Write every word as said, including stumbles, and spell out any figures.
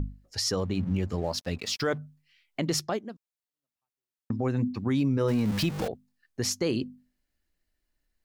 facility near the Las Vegas Strip. And despite more than three million people, the state